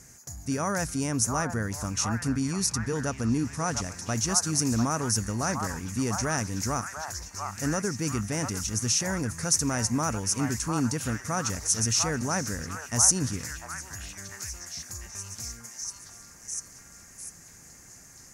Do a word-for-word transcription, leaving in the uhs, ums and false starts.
The R F Y A M's library function can be used to build up a new project by just using the models of the library via drag and drop. Another big advantage is the sharing of customized models in between different projects as a shared library, as seen here.